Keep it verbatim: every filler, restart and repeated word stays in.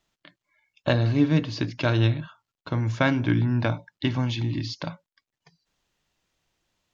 Elle rêvait de cette carrière comme fan de Linda Evangelista.